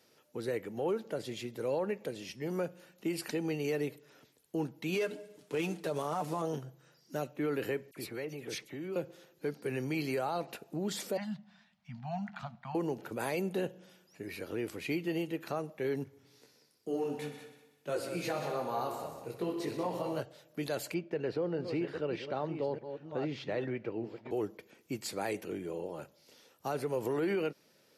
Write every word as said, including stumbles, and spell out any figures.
die sagen, mal, das ist in der Ordnung, das ist nicht mehr Diskriminierung. Und die bringt am Anfang natürlich etwas weniger Steuern, etwa eine Milliarde Ausfälle im Bund, Kanton und Gemeinden. Das ist ein bisschen verschieden in den Kantonen. Und das ist aber am Anfang. Das tut sich nachher, weil das gibt einen so einen sicheren Standort, das ist schnell wieder aufgeholt in zwei, drei Jahren. Also wir verlieren